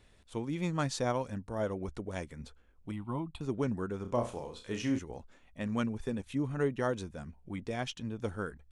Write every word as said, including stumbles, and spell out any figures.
So leaving my saddle and bridle with the wagons, we rode to the windward of the buffaloes, as usual, and when within a few hundred yards of them, we dashed into the herd.